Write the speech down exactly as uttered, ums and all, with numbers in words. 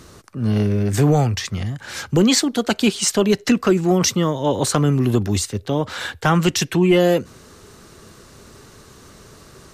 wyłącznie, bo nie są to takie historie tylko i wyłącznie o, o samym ludobójstwie. To tam wyczytuje